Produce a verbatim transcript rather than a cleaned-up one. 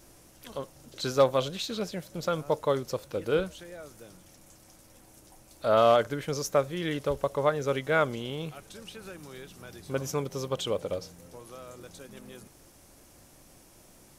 O, czy zauważyliście, że jesteśmy w tym samym pokoju co wtedy? A gdybyśmy zostawili to opakowanie z origami... A czym się zajmujesz, Madison? Madison by to zobaczyła teraz. Poza leczeniem nie...